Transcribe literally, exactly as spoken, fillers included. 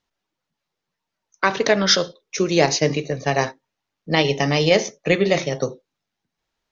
Afrikan oso txuria sentitzen zara, nahi eta nahi ez pribilegiatu.